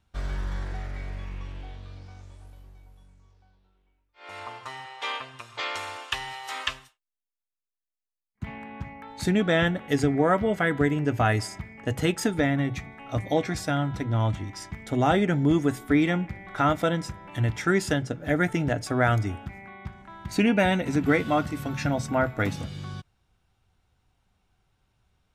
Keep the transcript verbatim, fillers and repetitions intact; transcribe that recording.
Sunuband is a wearable vibrating device that takes advantage of ultrasound technologies to allow you to move with freedom, confidence, and a true sense of everything that surrounds you. Sunuband is a great multifunctional smart bracelet.